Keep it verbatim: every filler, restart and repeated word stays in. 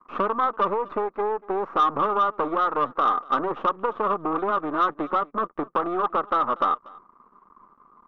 શર્મા કહે છે કે તે સાંભળવા તૈયાર રહેતા અને શબ્દશઃ બોલ્યા વિના ટીકાત્મક ટિપ્પણીઓ કરતા હતા.